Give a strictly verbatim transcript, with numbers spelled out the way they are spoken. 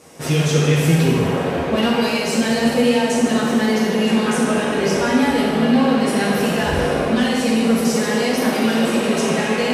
dieciocho de Fitur. Bueno, pues una de las ferias internacionales de turismo más importantes de España, del mundo, donde se dan cita más de cien mil profesionales, también más de cien mil visitantes.